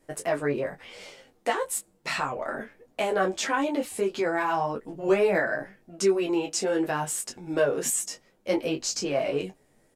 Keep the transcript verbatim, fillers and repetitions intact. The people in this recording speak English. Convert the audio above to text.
That's every year. That's power. And I'm trying to figure out, where do we need to invest most in H T A?